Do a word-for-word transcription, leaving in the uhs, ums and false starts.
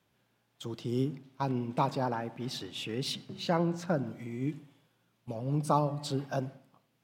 主题和大家来彼此学习，相称于蒙召之恩。